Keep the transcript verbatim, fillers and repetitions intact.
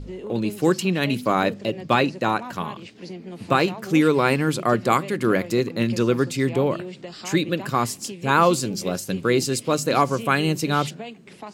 Only fourteen ninety-five at Byte dot com. Byte clear aligners are doctor-directed and delivered to your door. Treatment costs thousands less than braces, plus they offer financing options.